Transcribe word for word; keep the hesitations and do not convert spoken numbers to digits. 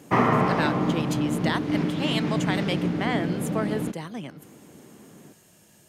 about J T's death, and Kane will try to make amends for his dalliance.